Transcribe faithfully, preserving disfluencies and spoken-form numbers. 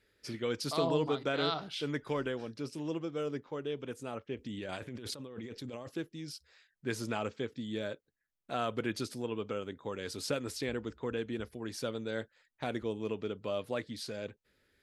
So you go, it's just a oh little bit better gosh. than the Corday one, just a little bit better than the Corday, but it's not a fifty yet. I think there's some that we're going to get to that are fifties. This is not a fifty yet, uh, but it's just a little bit better than Corday. So setting the standard with Corday being a forty-seven there, had to go a little bit above. Like you said,